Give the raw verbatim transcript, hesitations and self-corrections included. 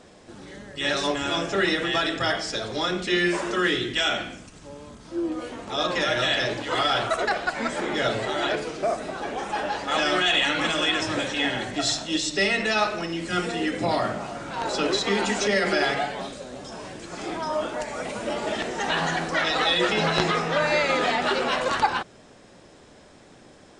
Yes, on, on three, everybody practice that. One, two, three, go. Okay, okay, all right. Here we go. All right. Now, we're ready. I'm going to lead us on the piano. You, you stand up when you come to your part. So scoot your chair back. And, and if you, if